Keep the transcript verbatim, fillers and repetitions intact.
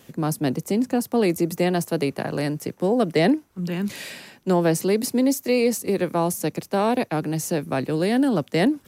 Māsu medicīniskās palīdzības dienesta vadītāja Liena Cipula. Labdien! Labdien! No Veselības ministrijas ir valsts sekretāre Agnese Vaļuliene. Labdien!